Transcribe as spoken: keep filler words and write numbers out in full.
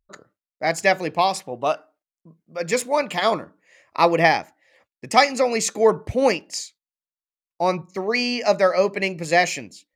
That's definitely possible, but, but just one counter I would have. The Titans only scored points on three of their opening possessions.